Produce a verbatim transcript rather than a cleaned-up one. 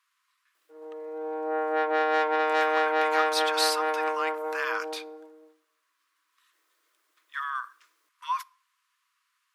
And when it becomes just something like that, you're off.